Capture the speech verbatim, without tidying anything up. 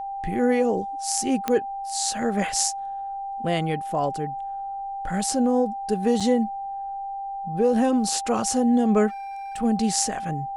Imperial Secret Service, Lanyard faltered. Personal Division, Wilhelmstrasse number twenty-seven.